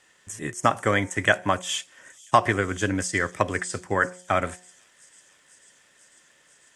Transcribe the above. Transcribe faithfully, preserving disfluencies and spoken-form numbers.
it's not going to get much popular legitimacy or public support out of